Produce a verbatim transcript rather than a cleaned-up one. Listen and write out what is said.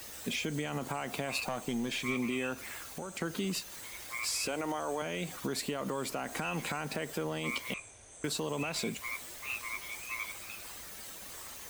that should be on the podcast talking Michigan deer or turkeys, send them our way, risky outdoors dot com, contact the link, and give us a little message.